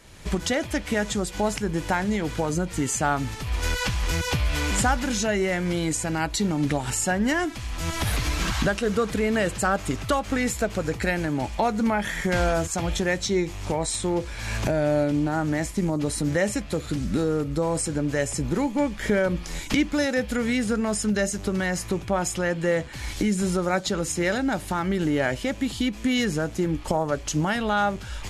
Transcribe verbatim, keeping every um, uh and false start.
Početak, ja ću vas posle detaljnije upoznati sa sadržajem i sa načinom glasanja. Dakle, do trinaest sati top lista, pa da krenemo odmah. E, samo ću reći ko su e, na mestima od osamdesetog do sedamdeset drugog E, i Play Retrovizor na osamdesetom mestu, pa slede Izazov, vraćala se Jelena, Familija, Happy Hippie, zatim Kovač, My Love,